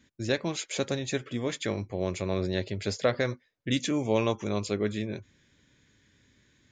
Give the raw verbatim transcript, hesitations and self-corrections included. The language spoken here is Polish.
Z jakąż przeto niecierpliwością, połączoną z niejakim przestrachem, liczył wolno płynące godziny.